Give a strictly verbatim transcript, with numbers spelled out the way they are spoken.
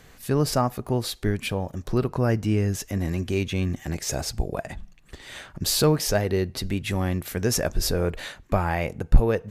philosophical, spiritual, and political ideas in an engaging and accessible way. I'm so excited to be joined for this episode by the poet